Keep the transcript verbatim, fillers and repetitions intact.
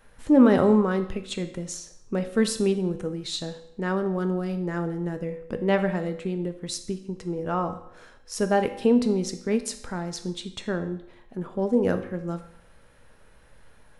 Often in my own mind pictured this, my first meeting with Alicia, now in one way, now in another, but never had I dreamed of her speaking to me at all, so that it came to me as a great surprise when she turned and, holding out her love,